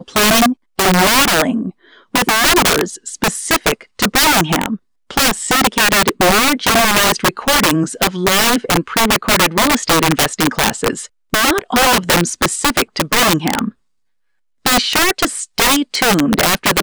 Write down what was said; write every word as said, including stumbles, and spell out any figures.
planning, and modeling with numbers specific to Birmingham, plus syndicated more generalized recordings of live and pre-recorded real estate investing classes, not all of them specific to Birmingham. Be sure to stay tuned after the